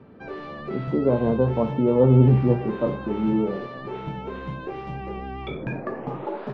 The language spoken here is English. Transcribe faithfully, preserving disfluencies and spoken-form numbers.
We still got another forty over minutes left to talk to you.